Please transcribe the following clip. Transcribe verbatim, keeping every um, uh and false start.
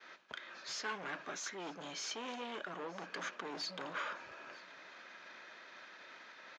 Самая последняя серия роботов-поездов.